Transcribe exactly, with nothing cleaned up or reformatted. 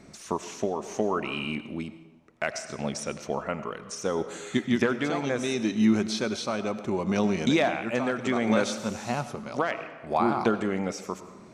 for four forty, we accidentally said four hundred. So you're, they're you're doing telling this, me that you had set aside up to a million. Yeah, and, and they're doing less this, than half a million. Right. Wow. They're doing this for